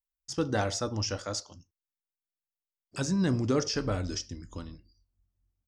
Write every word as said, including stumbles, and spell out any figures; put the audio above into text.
به درصد مشخص کنید. از این نمودار چه برداشتی میکنین؟